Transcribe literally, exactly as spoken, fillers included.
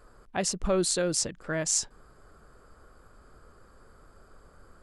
I suppose so, said Chris.